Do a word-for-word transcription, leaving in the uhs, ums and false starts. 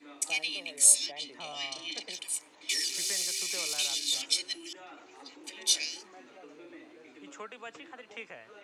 Pippen के सूते वाला रात में छोटी बच्ची खातिर ठीक है।